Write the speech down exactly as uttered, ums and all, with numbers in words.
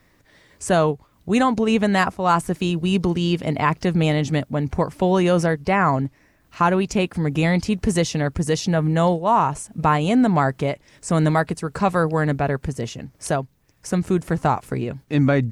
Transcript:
So we don't believe in that philosophy. We believe in active management. When portfolios are down, how do we take from a guaranteed position or position of no loss, buy in the market, so when the markets recover, we're in a better position? So some food for thought for you. And by